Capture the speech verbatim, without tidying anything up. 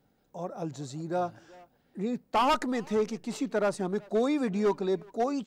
और अल जजीरा ताक में थे कि किसी तरह से हमें कोई वीडियो क्लिप, कोई